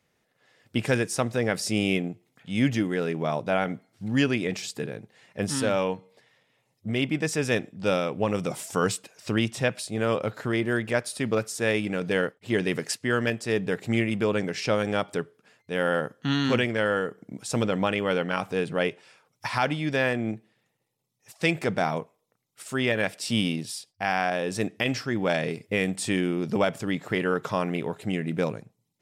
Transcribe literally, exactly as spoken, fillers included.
because it's something I've seen you do really well that I'm really interested in. And mm. so maybe this isn't the one of the first three tips, you know, a creator gets to, but let's say, you know, they're here, they've experimented, they're community building, they're showing up, they're they're mm. putting their some of their money where their mouth is, right? How do you then think about free N F Ts as an entryway into the Web three creator economy or community building?